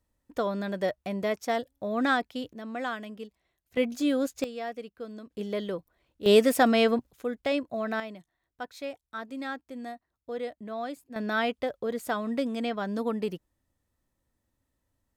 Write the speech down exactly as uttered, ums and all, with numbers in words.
തോന്നണത് എന്താച്ചാൽ ഓണാക്കി നമ്മളാണെങ്കിൽ ഫ്രിഡ്ജ് യൂസ് ചെയ്യാതിരിക്കൊന്നും ഇല്ലല്ലോ ഏത് സമയവും ഫുൾടൈം ഓണായിന് പക്ഷെ അതിനാത്തിന്ന് ഒരു നോയ്സ് നന്നായിട്ട് ഒരു സൗണ്ട് ഇങ്ങനെ വന്നുകൊണ്ടിരി